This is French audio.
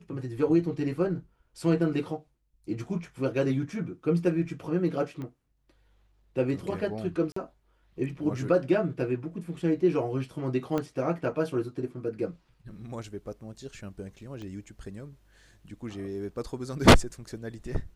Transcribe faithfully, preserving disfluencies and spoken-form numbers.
te permettait de verrouiller ton téléphone sans éteindre l'écran. Et du coup, tu pouvais regarder YouTube comme si tu avais YouTube Premium mais gratuitement. Tu avais trois quatre bon. trucs comme ça. Et puis pour Moi, du je... bas de gamme, tu avais beaucoup de fonctionnalités, genre enregistrement d'écran, et cetera, que tu n'as pas sur les autres téléphones bas de gamme. Moi, je vais pas te mentir, je suis un peu un client, j'ai YouTube Premium. Du coup, j'ai pas trop besoin de cette fonctionnalité.